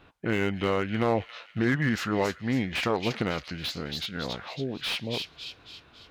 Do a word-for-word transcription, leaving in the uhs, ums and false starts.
And, uh, you know, maybe if you're like me, you start looking at these things and you're like, holy smokes.